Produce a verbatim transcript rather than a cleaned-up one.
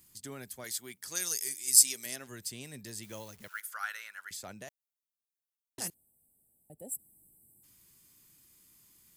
He's doing it twice a week. Clearly, is he a man of routine, and does he go like every Friday and every Sunday? Like this.